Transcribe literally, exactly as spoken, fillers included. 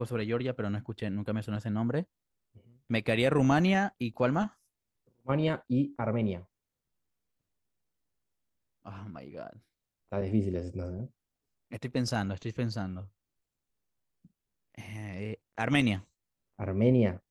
sobre Georgia, pero no escuché, nunca me sonó ese nombre. Uh-huh. Me quedaría Rumania y ¿cuál más? Rumania y Armenia. Oh my God. Está difícil eso, ¿no? Estoy pensando, estoy pensando. Eh, Armenia. Armenia.